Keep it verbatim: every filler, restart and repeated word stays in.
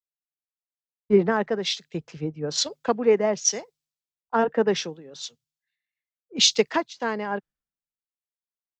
Birine arkadaşlık teklif ediyorsun. Kabul ederse arkadaş oluyorsun. İşte, kaç tane ar